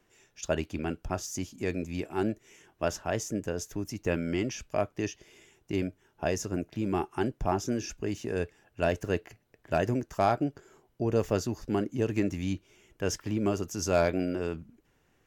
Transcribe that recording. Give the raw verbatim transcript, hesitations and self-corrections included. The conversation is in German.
Strategie. Man passt sich irgendwie an. Was heißt denn das? Tut sich der Mensch praktisch dem heißeren Klima anpassen, sprich äh, leichtere Kleidung tragen, oder versucht man irgendwie das Klima sozusagen äh,